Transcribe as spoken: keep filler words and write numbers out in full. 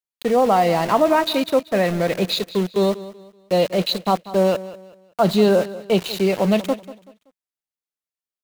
sürüyorlar yani. Ama ben şeyi çok severim, böyle ekşi tuzlu, e, ekşi tatlı, acı ekşi, onları çok